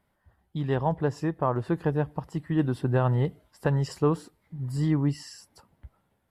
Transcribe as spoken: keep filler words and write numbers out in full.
Il est remplacé par le secrétaire particulier de ce dernier, Stanisław Dziwisz.